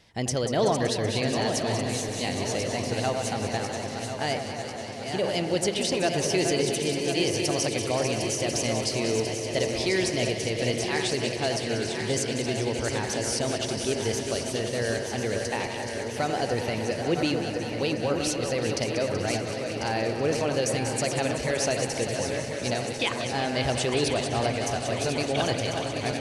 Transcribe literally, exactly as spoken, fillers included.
until it no longer serves you, and that's when yeah, you say, thanks for the help, it's time to bounce. Uh, you know, and what's interesting about this too is that it, it, it is, it's almost like a guardian that steps into, that appears negative, but it's actually because you're, this individual perhaps has so much to give this place that they're under attack from other things that would be way worse if they were to take over, right? Uh, what is one of those things? It's like having a parasite that's good for you, you know? Yeah. Um, it helps you lose weight, all that good stuff. Like some people want to take it, right?